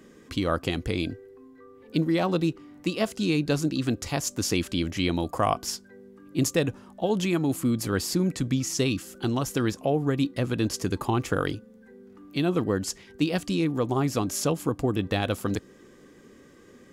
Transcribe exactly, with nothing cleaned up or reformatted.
P R campaign. In reality, the F D A doesn't even test the safety of G M O crops. Instead, all G M O foods are assumed to be safe unless there is already evidence to the contrary. In other words, the F D A relies on self-reported data from the